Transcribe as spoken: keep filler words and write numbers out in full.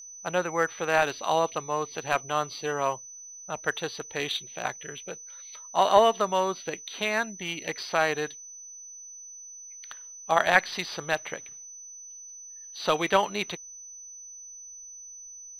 Another word for that is all of the modes that have non-zero uh, participation factors. But all, all of the modes that can be excited are axisymmetric. So we don't need to